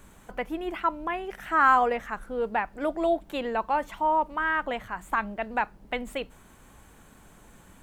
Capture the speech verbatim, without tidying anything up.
แต่ที่นี่ทำไม่คาวเลยค่ะคือแบบลูกๆกินแล้วก็ชอบมากเลยค่ะสั่งกันแบบเป็นสิบ